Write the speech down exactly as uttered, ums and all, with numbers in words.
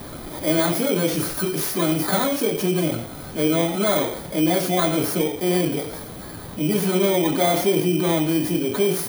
And I'm sure this is a strange concept to them. They don't know. And that's why they're so arrogant. And this is a little what God says he's going to do to the Christians.